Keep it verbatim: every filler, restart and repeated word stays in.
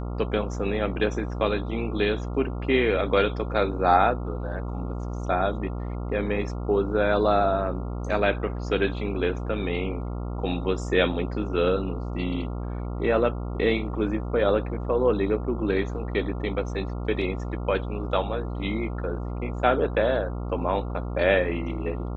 tô pensando em abrir essa escola de inglês porque agora eu tô casado, né? Como você sabe, e a minha esposa, ela, ela é professora de inglês também, como você, há muitos anos, e, e ela, e, inclusive foi ela que me falou, liga pro Gleison, que ele tem bastante experiência, ele pode nos dar umas dicas, e quem sabe até tomar um café e a gente